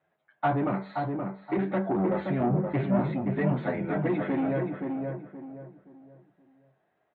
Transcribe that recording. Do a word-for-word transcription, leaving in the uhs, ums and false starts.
Además, además, esta coloración es más intensa en la periferia